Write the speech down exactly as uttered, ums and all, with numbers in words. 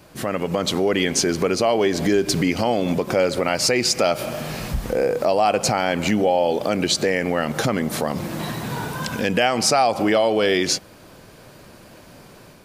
in front of a bunch of audiences, but it's always good to be home because when I say stuff, uh, a lot of times you all understand where I'm coming from. And down south, we always